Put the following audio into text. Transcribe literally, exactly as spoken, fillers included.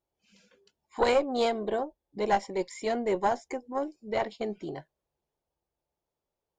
Fue miembro de la Selección de básquetbol de Argentina.